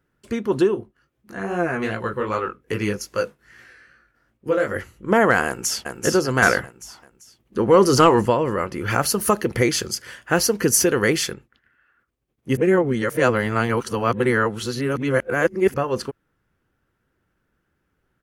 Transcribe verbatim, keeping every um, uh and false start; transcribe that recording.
People do. Eh, I mean, I work with a lot of idiots, but whatever. Morons. It doesn't matter. The world does not revolve around you. Have some fucking patience. Have some consideration. You think you're weird, you're failing, you're not going to the web, but you're, you know, be right. I think it's about what's going on.